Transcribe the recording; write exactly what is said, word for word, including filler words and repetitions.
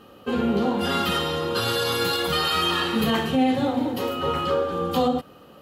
だけど